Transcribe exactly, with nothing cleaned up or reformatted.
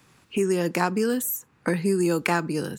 Heliogabulus or Heliogabulus?